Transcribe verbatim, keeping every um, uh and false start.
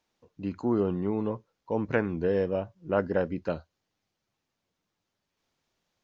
di cui ognuno comprendeva la gravità.